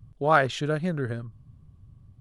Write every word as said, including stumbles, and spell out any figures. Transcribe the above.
Why should I hinder him?